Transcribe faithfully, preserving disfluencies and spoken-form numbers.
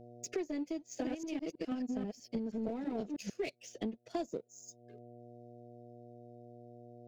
It's presented scientific concepts in the form of tricks and puzzles.